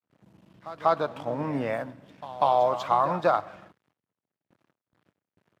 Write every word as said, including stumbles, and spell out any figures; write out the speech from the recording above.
他的童年饱尝着